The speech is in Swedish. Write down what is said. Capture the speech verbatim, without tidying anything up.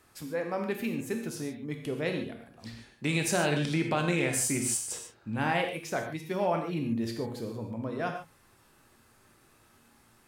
det, men det finns inte så mycket att välja mellan. Det är inget så här libanesiskt. Nej, exakt. Visst, vi har en indisk också och sånt. Man bara, ja.